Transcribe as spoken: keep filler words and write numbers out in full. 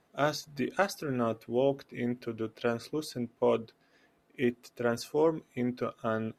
As the astronaut walked into the translucent pod, it transformed into an